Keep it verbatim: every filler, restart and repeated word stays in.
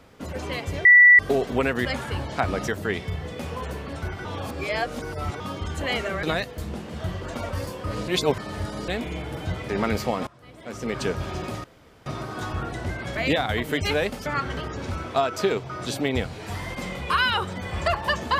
For set too? Well, whenever you can, like you're free. Yep. Today though, right? Tonight? Your name? Okay, my name's Juan. Nice to meet you. Right? Yeah, are you free today? For how many? Uh, two. Just me and you. Oh!